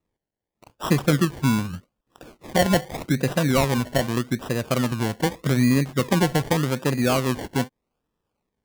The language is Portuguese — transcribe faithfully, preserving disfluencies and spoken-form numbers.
Recentíssimo. Forma de precipitação de água no estado líquido seja a forma de vapor proveniente da condensação do vapor de água existente